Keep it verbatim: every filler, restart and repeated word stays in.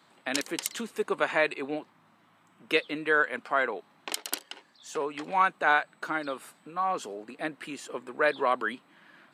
And if it's too thick of a head, it won't get in there and pry it out. So you want that kind of nozzle, the end piece of the red robbery,